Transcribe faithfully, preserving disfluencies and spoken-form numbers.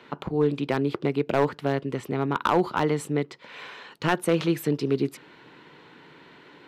abholen, die dann nicht mehr gebraucht werden. Das nehmen wir auch alles mit. Tatsächlich sind die Medizin